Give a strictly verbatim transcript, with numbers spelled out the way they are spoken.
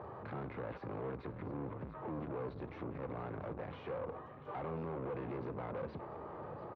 contracts and order to prove who was the true headliner of that show. I don't know what it is about us,